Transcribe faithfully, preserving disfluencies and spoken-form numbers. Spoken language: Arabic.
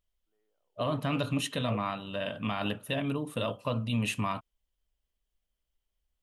اه انت عندك مشكلة مع ال- مع اللي بتعمله في الأوقات دي، مش مع